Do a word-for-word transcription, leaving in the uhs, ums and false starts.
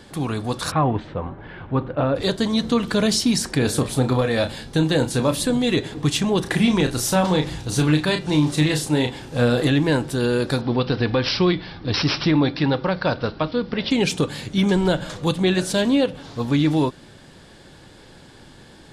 Вот хаосом. Вот а, это не только российская, собственно говоря, тенденция. Во всем мире, почему вот Крими это самый завлекательный, интересный э, элемент э, как бы вот этой большой э, системы кинопроката. По той причине, что именно вот милиционер в его